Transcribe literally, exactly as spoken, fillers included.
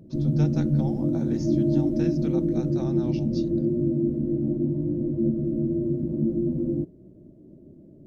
D'attaquant à l'Estudiantes de La Plata en Argentine.